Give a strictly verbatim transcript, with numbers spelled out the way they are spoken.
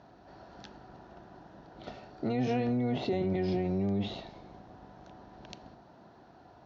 Не женюсь, я не женюсь.